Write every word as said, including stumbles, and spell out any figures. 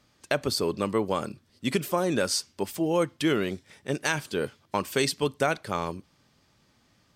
episode number one. You can find us before, during, and after on Facebook dot com